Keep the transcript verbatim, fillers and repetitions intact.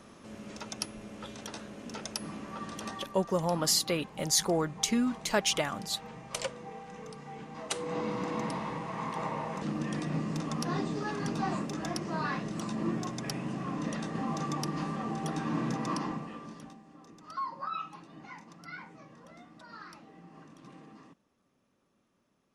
Oklahoma State and scored two touchdowns.